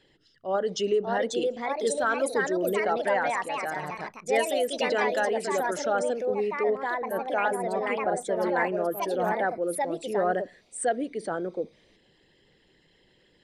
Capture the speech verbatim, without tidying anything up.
और जिले भर के किसानों को जोड़ने का प्रयास किया जा रहा था। जैसे इसकी जानकारी जिला प्रशासन को हुई तो तत्काल मौके पर सिविल लाइन और चौराहा पुलिस पहुंची और सभी किसानों को